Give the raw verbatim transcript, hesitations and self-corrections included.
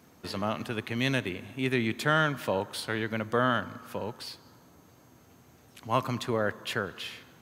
out into the community. Either you turn, folks, or you're going to burn, folks. Welcome to our church.